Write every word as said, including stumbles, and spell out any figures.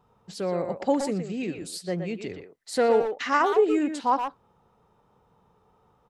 or opposing views than you do. So how do you talk